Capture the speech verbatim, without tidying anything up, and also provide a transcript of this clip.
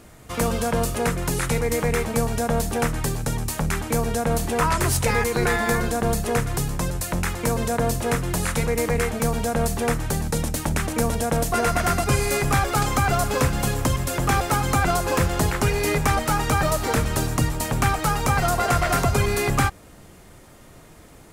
I'm a Scatman.